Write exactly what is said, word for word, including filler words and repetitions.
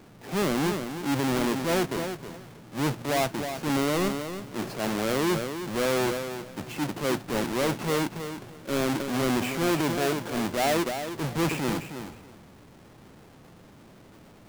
ten, even when it's open. This block is similar in some ways, though the cheek plates don't rotate, and when the shoulder bolt comes out, the bushing